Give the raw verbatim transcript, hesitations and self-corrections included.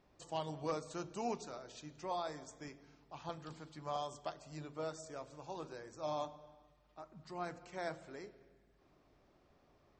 final words to her daughter as she drives the one hundred fifty miles back to university after the holidays are, uh, drive carefully,